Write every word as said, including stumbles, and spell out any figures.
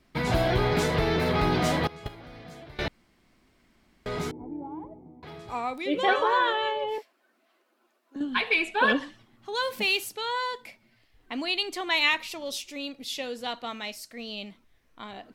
Are we live? Hi, Facebook. Hello, Facebook. I'm waiting till my actual stream shows up on my screen. Uh,